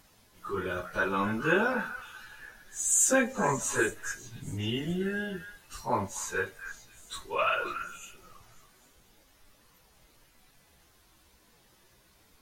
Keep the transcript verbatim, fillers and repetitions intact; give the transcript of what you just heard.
Nicolas Palander, cinquante-sept mille trente-sept toises.